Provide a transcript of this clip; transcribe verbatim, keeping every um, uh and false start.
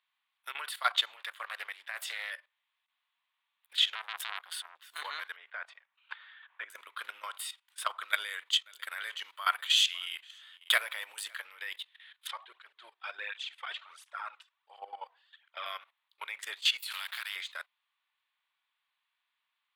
mulți face multe forme de meditație și nu învățăm că sunt mm-hmm. forme de meditație. De exemplu, când înnoți sau când alergi, când alergi în parc și chiar dacă ai muzică în urechi, faptul că tu alergi și faci constant o, uh, un exercițiu la care ești